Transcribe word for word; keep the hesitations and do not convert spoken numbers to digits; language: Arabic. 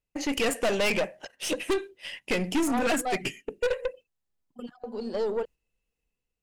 كانش اكياس تلاجة. كان كيس اه والله. بلاستيك. ولو-